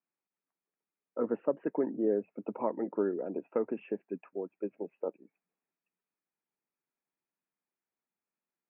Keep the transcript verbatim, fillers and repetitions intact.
Over subsequent years, the department grew and its focus shifted towards business studies.